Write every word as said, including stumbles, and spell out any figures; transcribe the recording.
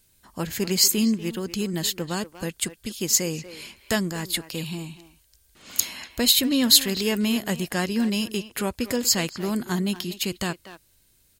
और फिलिस्तीन विरोधी नस्लवाद पर चुप्पी से तंग आ चुके हैं। पश्चिमी ऑस्ट्रेलिया में अधिकारियों ने एक ट्रॉपिकल साइक्लोन आने की चेतावनी